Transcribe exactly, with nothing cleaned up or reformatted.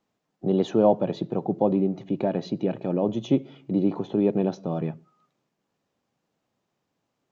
Nelle sue opere si preoccupò di identificare siti archeologici e di ricostruirne la storia.